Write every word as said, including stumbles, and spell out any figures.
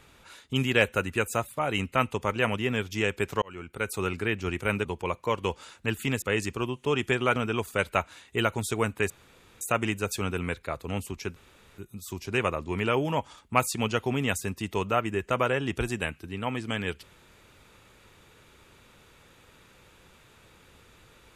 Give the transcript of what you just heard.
In diretta di Piazza Affari, intanto parliamo di energia e petrolio. Il prezzo del greggio riprende dopo l'accordo nel fine paesi produttori per la dell'offerta e la conseguente stabilizzazione del mercato. Non succede, succedeva dal duemilauno. Massimo Giacomini ha sentito Davide Tabarelli, presidente di Nomisma Energia.